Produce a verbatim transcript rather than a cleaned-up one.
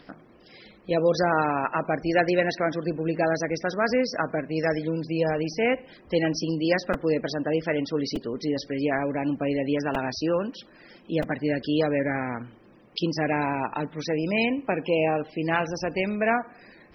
Llavors, a, a partir de divendres que van sortir publicades aquestes bases, a partir de dilluns dia disset, tenen cinc dies per poder presentar diferents sol·licituds i després hi haurà un parell de dies d'al·legacions i a partir d'aquí a veure quin serà el procediment, perquè al finals de setembre